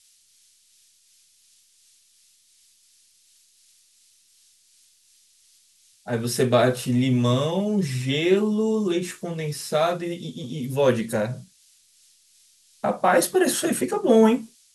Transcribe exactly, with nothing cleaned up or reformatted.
Aí você bate limão, gelo, leite condensado e, e, e vodka. Rapaz, parece que isso aí fica bom, hein?